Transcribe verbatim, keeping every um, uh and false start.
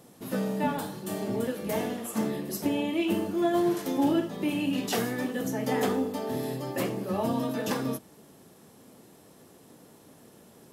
Forgotten would have guessed the spinning globe would be turned upside down.